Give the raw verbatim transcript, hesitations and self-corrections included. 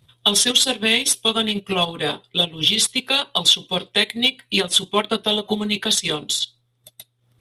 Els seus serveis poden incloure la logística, el suport tècnic i el suport de telecomunicacions.